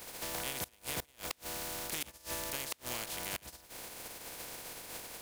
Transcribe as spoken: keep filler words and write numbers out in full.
anything, hit me up. Peace. Thanks for watching, guys.